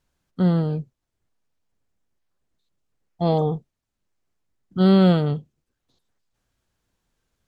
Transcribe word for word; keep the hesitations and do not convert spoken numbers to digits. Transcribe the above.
음, 어, 음,